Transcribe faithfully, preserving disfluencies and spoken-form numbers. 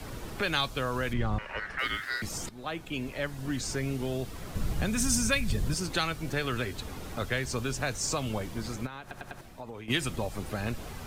been out there already on. He's liking every single, and this is his agent. This is Jonathan Taylor's agent. Okay, so this has some weight. This is not, although he is a Dolphin fan,